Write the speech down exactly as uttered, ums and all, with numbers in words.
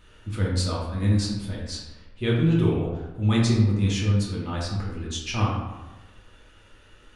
for himself an innocent face, he opened the door and went in with the assurance of a nice and privileged child.